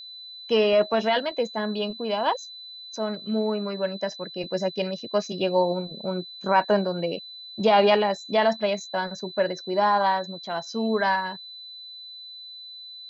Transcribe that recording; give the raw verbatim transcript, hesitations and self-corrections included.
que pues realmente están bien cuidadas, son muy, muy bonitas porque pues aquí en México sí llegó un, un rato en donde ya había las, ya las playas estaban súper descuidadas, mucha basura.